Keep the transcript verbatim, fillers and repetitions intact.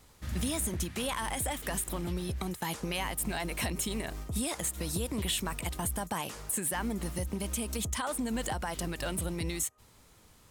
Wir sind die B A S F-Gastronomie und weit mehr als nur eine Kantine. Hier ist für jeden Geschmack etwas dabei. Zusammen bewirten wir täglich tausende Mitarbeiter mit unseren Menüs.